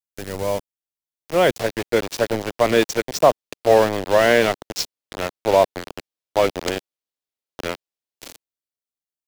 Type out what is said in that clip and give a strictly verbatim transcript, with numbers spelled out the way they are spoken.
thinking, well, it only takes me thirty seconds if I need to. If it starts pouring with rain, I can just, you know, pull up and close the lid. You know.